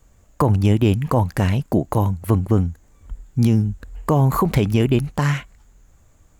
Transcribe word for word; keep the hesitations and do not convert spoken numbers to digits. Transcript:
con nhớ đến con cái của con vân vân, nhưng con không thể nhớ đến ta.